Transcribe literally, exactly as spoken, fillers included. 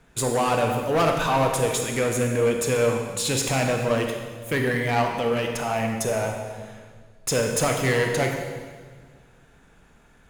There's a lot of a lot of politics that goes into it too. It's just kind of like figuring out the right time to to tuck your tuck